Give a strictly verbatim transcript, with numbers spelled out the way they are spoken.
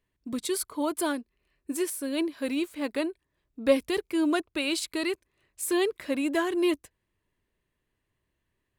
بہٕ چھس کھوژان ز سٲنۍ حریف ہیکن بہتر قیمت پیش کٔرتھ سٲنۍ خریدار نِتھ۔